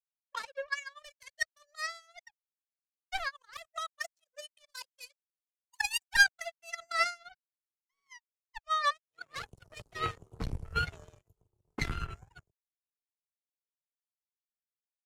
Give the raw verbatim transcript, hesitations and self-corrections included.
Why do I always end up alone? No, I won't let you leave me like this. Please don't leave me alone. Come on, you have to wake up.